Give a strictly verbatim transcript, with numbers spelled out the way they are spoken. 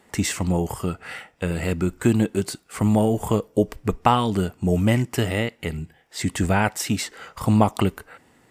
vermogen uh, hebben, kunnen het vermogen op bepaalde momenten hè, en situaties gemakkelijk